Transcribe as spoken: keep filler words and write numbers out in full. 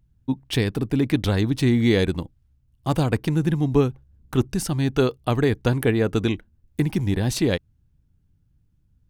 ക്ഷേത്രത്തിലേക്ക് ഡ്രൈവ് ചെയ്യുകയായിരുന്നു, അത് അടയ്ക്കുന്നതിന് മുമ്പ് കൃത്യസമയത്ത് അവിടെ എത്താൻ കഴിയാത്തതിൽ എനിക്ക് നിരാശയായി.